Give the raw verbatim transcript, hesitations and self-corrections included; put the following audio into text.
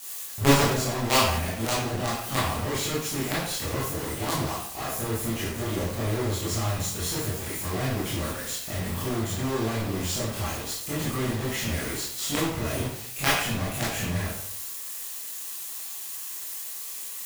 Visit us online at Yamla dot com or search the App Store for Yamla. Our full-featured video player was designed specifically for language learners and includes dual language subtitles, integrated dictionaries, slow play, caption by caption app.